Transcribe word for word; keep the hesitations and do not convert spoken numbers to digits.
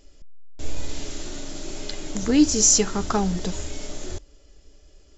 выйти из всех аккаунтов